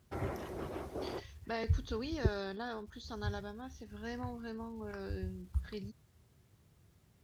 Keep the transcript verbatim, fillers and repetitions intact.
Bah écoute, oui, euh, là en plus en Alabama, c'est vraiment vraiment euh, prédit.